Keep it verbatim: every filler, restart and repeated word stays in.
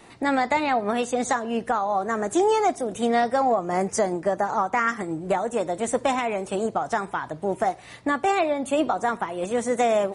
那么当然我们会先上预告哦。那么今天的主题呢，跟我们整个的哦大家很了解的，就是被害人权益保障法的部分。那被害人权益保障法，也就是在